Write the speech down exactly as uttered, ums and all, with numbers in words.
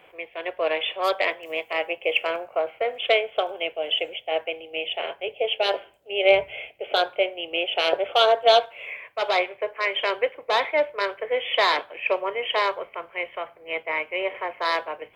میزان بارش ها در نیمه غربی کشورمون کاسته میشه. این سامانه بارش بیشتر به نیمه شرقی کشور میره، به سمت نیمه شرقی خواهد رفت و برای روز پنجشنبه تو برخی از مناطق شرق، شمال شرق، استان‌های ساحلی دریای خزر و به